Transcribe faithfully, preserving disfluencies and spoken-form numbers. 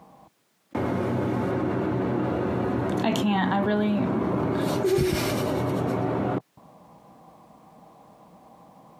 I can't. I really...